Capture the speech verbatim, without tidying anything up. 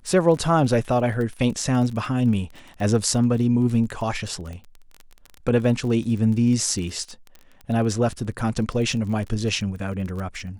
Several times I thought I heard faint sounds behind me, as of somebody moving cautiously. But eventually even these ceased, and I was left to the contemplation of my position without interruption.